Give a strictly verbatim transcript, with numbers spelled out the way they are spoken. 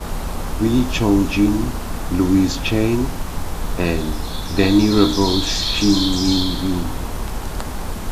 Wee Chong Jin, Louis Chen, and Venerable Shi Ming Yi.